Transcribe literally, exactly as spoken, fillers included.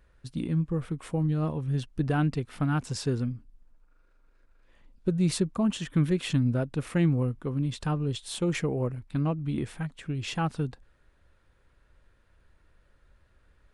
the imperfect formula of his pedantic fanaticism. But the subconscious conviction that the framework of an established social order cannot be effectually shattered